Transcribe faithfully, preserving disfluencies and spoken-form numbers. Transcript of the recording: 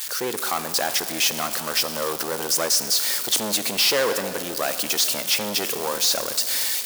Creative Commons Attribution Non-Commercial No Derivatives License, which means you can share with anybody you like, you just can't change it or sell it.